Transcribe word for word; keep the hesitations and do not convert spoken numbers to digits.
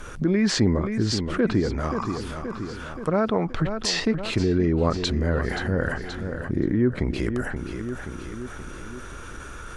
Bellissima is pretty enough, but I don't particularly want to marry her. You can keep her.